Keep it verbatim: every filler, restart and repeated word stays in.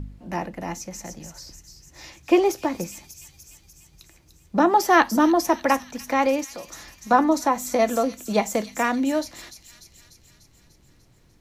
dar gracias a Dios. ¿Qué les parece? Vamos a, vamos a practicar eso. Vamos a hacerlo y hacer cambios